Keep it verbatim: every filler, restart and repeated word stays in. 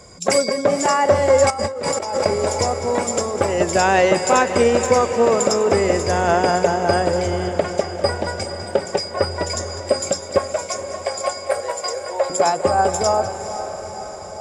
বুঝলি না রে কখনো রে যায় পাখি কখনো রে যায় কাঁচা জল